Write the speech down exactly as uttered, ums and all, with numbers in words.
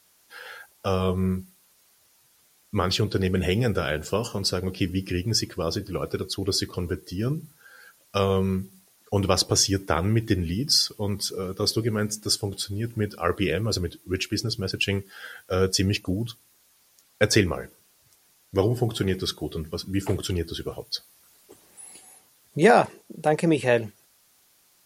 Ähm, manche Unternehmen hängen da einfach und sagen, okay, wie kriegen sie quasi die Leute dazu, dass sie konvertieren? Ähm, und was passiert dann mit den Leads? Und äh, da hast du gemeint, das funktioniert mit R B M, also mit Rich Business Messaging, äh, ziemlich gut. Erzähl mal, warum funktioniert das gut und was, wie funktioniert das überhaupt? Ja, danke Michael.